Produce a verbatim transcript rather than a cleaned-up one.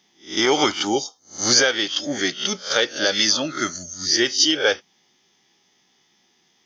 Et au retour, vous avez trouvé toute prête la maison que vous vous étiez bâtie.